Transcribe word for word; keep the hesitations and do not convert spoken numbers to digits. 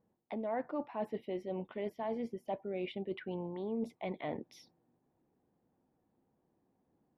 Anarcho-pacifism criticizes the separation between means and ends.